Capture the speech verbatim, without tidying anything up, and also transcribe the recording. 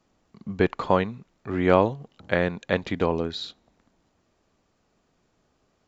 Bitcoin, Rial, and N T Dollars.